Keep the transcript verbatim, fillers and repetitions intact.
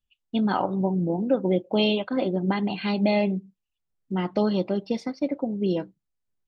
Nhưng mà ông vẫn muốn được về quê có thể gần ba mẹ hai bên. Mà tôi thì tôi chưa sắp xếp được công việc.